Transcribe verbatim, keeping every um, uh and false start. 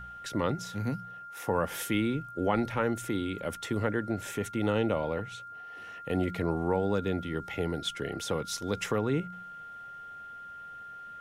six months mm-hmm. for a fee, one-time fee of two hundred fifty-nine dollars, and you can roll it into your payment stream. So it's literally